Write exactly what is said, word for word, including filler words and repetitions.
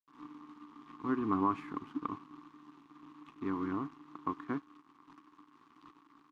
Where did my mushrooms go? Here we are. Okay.